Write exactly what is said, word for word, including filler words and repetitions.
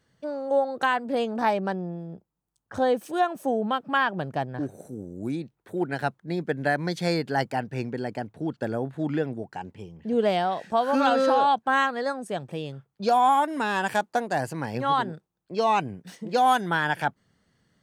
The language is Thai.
วงการเพลงไทยมันเคยเฟื่องฟูมากๆเหมือนกันนะโอ้โหพูดนะครับนี่เป็นไม่ใช่รายการเพลงเป็นรายการพูดแต่เราพูดเรื่องวงการเพลงอยู่แล้วเพราะว่าเราชอบมากในเรื่องเสียงเพลงย้อนมานะครับตั้งแต่สมัยย้อนย้อนย้อนมานะครับ